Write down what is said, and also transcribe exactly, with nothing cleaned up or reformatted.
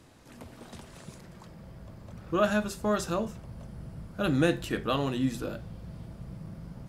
What do I have as far as health? I had a med kit, but I don't want to use that.